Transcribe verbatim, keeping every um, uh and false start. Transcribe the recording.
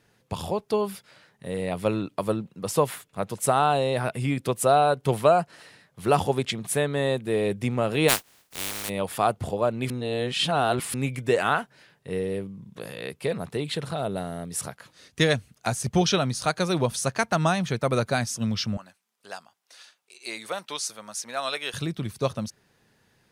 פחות טוב, אבל, אבל בסוף התוצאה היא תוצאה טובה. ולחוביץ' עם צמד, דימריה, הופעת בחורה נשאלף, נגדעה. כן, הטייק שלך על המשחק. תראה, הסיפור של המשחק הזה הוא הפסקת המים שהייתה בדקה עשרים ושמונה. למה? יובנטוס ומסימיליאנו אלגרי החליטו לפתוח את המשחק.